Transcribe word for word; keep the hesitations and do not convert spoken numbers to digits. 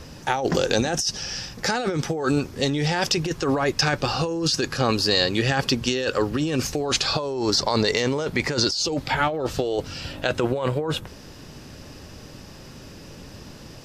outlet, and that's kind of important. And you have to get the right type of hose that comes in. You have to get a reinforced hose on the inlet because it's so powerful at the one horsepower.